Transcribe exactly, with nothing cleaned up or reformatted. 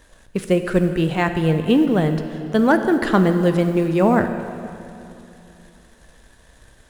If they couldn't be happy in England, then let them come and live in New York.